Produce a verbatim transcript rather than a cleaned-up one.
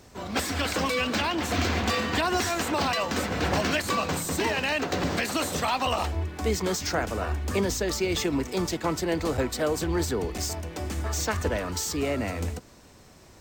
Mister Song dance, gather those miles on this month's C N N Business Traveller. Business Traveller, in association with Intercontinental Hotels and Resorts. Saturday on C N N.